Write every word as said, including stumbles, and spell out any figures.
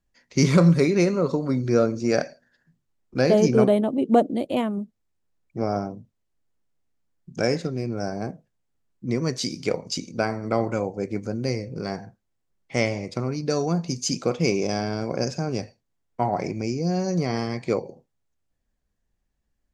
thì em thấy thế là không bình thường chị ạ. Đấy Đấy, thì đứa nó, đấy nó bị bận đấy em. và đấy cho nên là nếu mà chị kiểu chị đang đau đầu về cái vấn đề là hè cho nó đi đâu á, thì chị có thể à, gọi là sao nhỉ, hỏi mấy à, nhà kiểu